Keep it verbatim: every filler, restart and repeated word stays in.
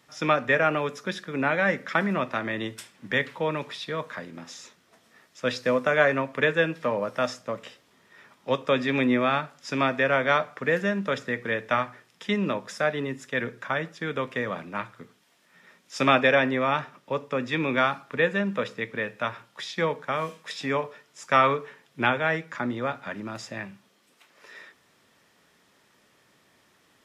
妻デラの美しく長い髪のために別光の櫛を買います。そしてお互いのプレゼントを渡すとき、夫ジムには妻デラがプレゼントしてくれた金の鎖につける懐中時計はなく、妻デラには夫ジムがプレゼントしてくれた櫛を買う櫛を使う長い髪はありません。